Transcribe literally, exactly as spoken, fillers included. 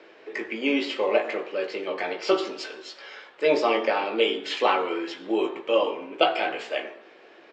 It could be used for electroplating organic substances, things like uh, leaves, flowers, wood, bone, that kind of thing.